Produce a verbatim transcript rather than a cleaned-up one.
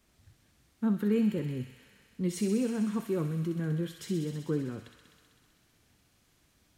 Mae'n flin gen i. Nes i wir anghofio mynd i mewn i'r tŷ yn y gwaelod.